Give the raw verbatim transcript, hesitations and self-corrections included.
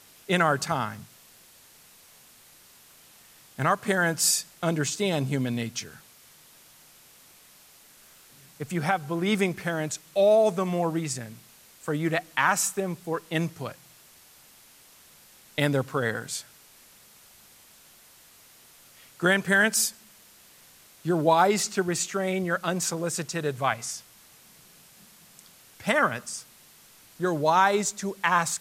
in our time. And our parents understand human nature. If you have believing parents, all the more reason for you to ask them for input and their prayers. Grandparents, you're wise to restrain your unsolicited advice. Parents, you're wise to ask